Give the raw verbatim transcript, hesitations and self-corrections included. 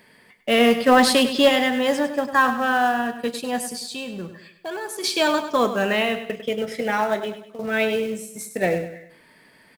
É, que eu achei que era a mesma que eu tava, que eu tinha assistido. Eu não assisti ela toda, né? Porque no final ali ficou mais estranho.